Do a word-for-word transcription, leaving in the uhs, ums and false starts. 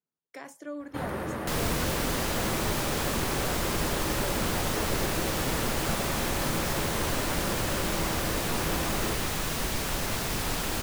Castro Urdiales